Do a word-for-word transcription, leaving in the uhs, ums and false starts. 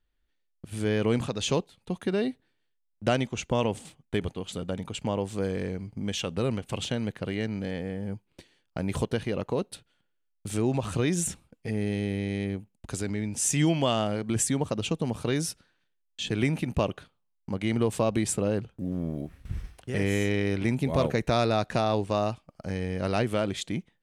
ורואים חדשות תוך כדי. דני קושמרוב, די בטוח שזה דני קושמרוב, משדר, מפרשן, מקריין, אני חותך ירקות, והוא מכריז, כזה מין סיום, לסיום החדשות הוא מכריז, שלינקין פארק מגיעים להופעה בישראל. לינקין פארק הייתה הלהקה האהובה עליי ועל אשתי,